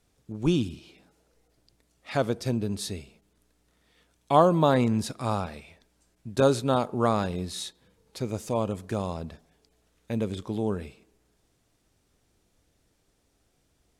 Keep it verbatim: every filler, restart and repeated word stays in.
We have a tendency. Our mind's eye does not rise to the thought of God and of His glory.